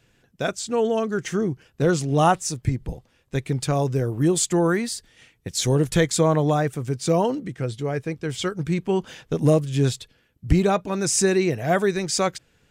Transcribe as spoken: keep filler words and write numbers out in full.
That's no longer true. There's lots of people that can tell their real stories. It sort of takes on a life of its own, because do I think there's certain people that love to just beat up on the city and everything sucks?